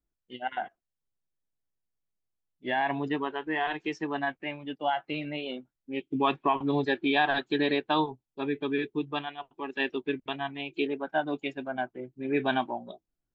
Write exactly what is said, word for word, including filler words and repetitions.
यार यार मुझे बता दो यार, कैसे बनाते हैं? मुझे तो आते ही नहीं है। मेरे को बहुत प्रॉब्लम हो जाती है यार, अकेले रहता हूँ, कभी कभी खुद बनाना पड़ता है, तो फिर बनाने के लिए बता दो कैसे बनाते हैं, मैं भी बना पाऊंगा।